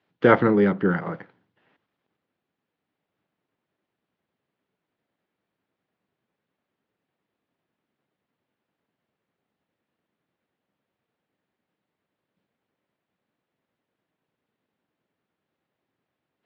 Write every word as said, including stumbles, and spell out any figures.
Definitely up your alley.